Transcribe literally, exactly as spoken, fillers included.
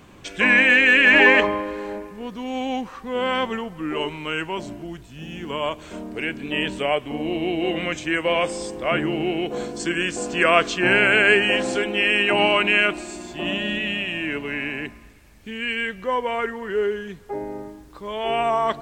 Ты в душе влюбленной возбудила, пред ней задумчиво стою, свести очей с нее нет силы, и говорю ей, как